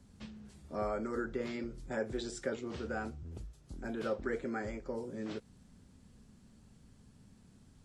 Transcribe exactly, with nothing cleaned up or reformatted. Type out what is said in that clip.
Uh, Notre Dame had visits scheduled to them. Ended up breaking my ankle in the